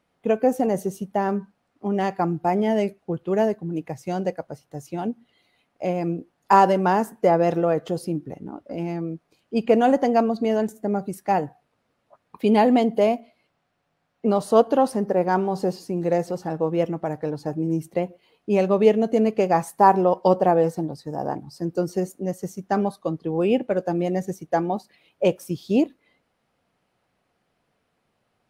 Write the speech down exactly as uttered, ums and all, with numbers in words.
Creo que se necesita una campaña de cultura, de comunicación, de capacitación, eh, además de haberlo hecho simple, ¿no? Eh, y que no le tengamos miedo al sistema fiscal. Finalmente, nosotros entregamos esos ingresos al gobierno para que los administre y el gobierno tiene que gastarlo otra vez en los ciudadanos. Entonces, necesitamos contribuir, pero también necesitamos exigir